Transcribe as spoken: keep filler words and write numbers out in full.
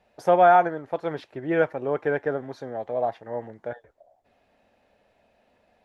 إصابة يعني من فترة مش كبيرة، فاللي هو كده كده الموسم يعتبر عشان هو منتهي.